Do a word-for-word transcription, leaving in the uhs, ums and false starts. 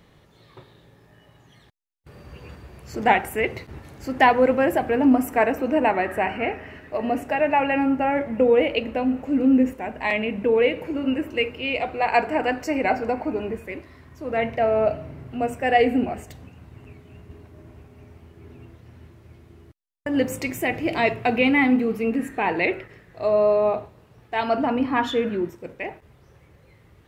So that's it. सो त्याबरोबरच आपल्याला मस्कारासुद्धा लावायचा आहे. मस्कारा लावल्यानंतर डोळे एकदम खुलून दिसतात आणि डोळे खुलून दिसले की आपला अर्थातच चेहरासुद्धा खुलून दिसेल. So that mascara is must. लिपस्टिकसाठी I again I am using this palette. त्यामधला मी हा शेड यूज करते.